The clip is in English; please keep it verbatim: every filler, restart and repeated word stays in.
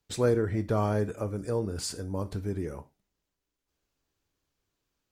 Years later he died of an illness in Montevideo.